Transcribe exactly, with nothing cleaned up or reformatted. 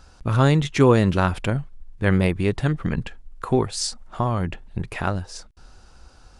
Behind joy and laughter, there may be a temperament, coarse, hard, and callous.